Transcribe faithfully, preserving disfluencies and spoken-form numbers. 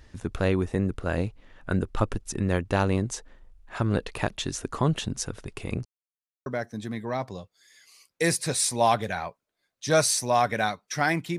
the play within the play, and the puppets in their dalliance, Hamlet catches the conscience of the king. Back than Jimmy Garoppolo is to slog it out. Just slog it out. Try and keep